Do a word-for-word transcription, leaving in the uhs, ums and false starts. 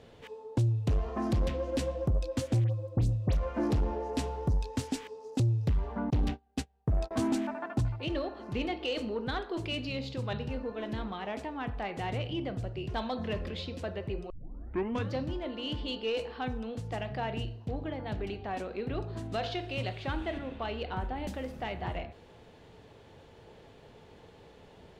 ಇನ್ನು ದಿನಕ್ಕೆ ಮೂರ್ನಾಲ್ಕು ಕೆಜಿಯಷ್ಟು ಮಲ್ಲಿಗೆ ಹೂಗಳನ್ನ ಮಾರಾಟ ಮಾಡ್ತಾ ಇದ್ದಾರೆ ಈ ದಂಪತಿ. ಸಮಗ್ರ ಕೃಷಿ ಪದ್ಧತಿ ಜಮೀನಲ್ಲಿ ಹೀಗೆ ಹಣ್ಣು ತರಕಾರಿ ಹೂಗಳನ್ನ ಬೆಳೀತಾ ಇರೋ ಇವರು ವರ್ಷಕ್ಕೆ ಲಕ್ಷಾಂತರ ರೂಪಾಯಿ ಆದಾಯ ಗಳಿಸ್ತಾ ಇದ್ದಾರೆ.